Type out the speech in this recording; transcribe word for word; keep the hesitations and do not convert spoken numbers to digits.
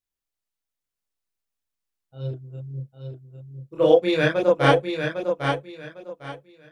เออ ๆ ๆ คุณโอ๊คมีไหมประสบการณ์มีไหมประสบการณ์มีไหมประสบการณ์มีไหม